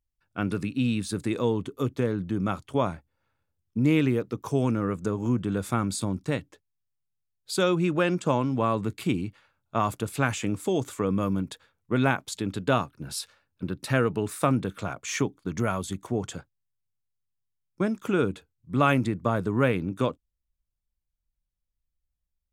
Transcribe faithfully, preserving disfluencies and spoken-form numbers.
under the eaves of the old Hôtel du Martroi, nearly at the corner of the Rue de la Femme Sans Tête. So he went on while the quay, after flashing forth for a moment, relapsed into darkness, and a terrible thunderclap shook the drowsy quarter. When Claude, blinded by the rain, got